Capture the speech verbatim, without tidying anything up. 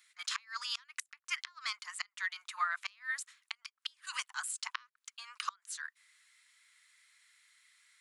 An entirely unexpected element has entered into our affairs, and it behooveth us to act in concert.